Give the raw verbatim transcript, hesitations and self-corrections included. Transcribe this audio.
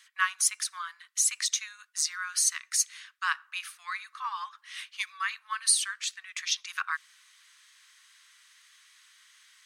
nine six one, six two zero six. But before you call, you might want to search the Nutrition Diva art.